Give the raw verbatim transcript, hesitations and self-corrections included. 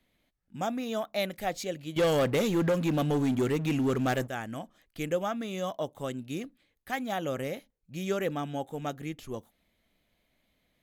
mamiyo en kaachiel gi joode yudo ngima mowinjore gi luor mar dhano, kendo mamiyo okonygi kanyalore gi yore mamoko mag ritruok.